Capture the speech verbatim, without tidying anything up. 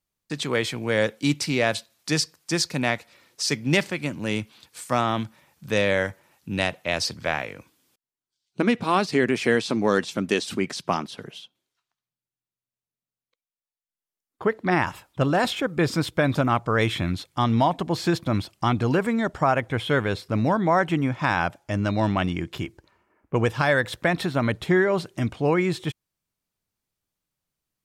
situation where E T Fs dis- disconnect significantly from their net asset value. Let me pause here to share some words from this week's sponsors. Quick math. The less your business spends on operations, on multiple systems, on delivering your product or service, the more margin you have and the more money you keep. But with higher expenses on materials, employees,